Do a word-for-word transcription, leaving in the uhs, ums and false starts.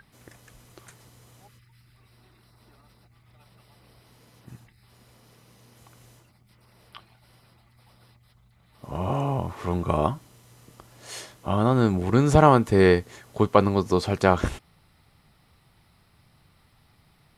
아, 그런가? 아, 나는 모르는 사람한테 고백받는 것도 살짝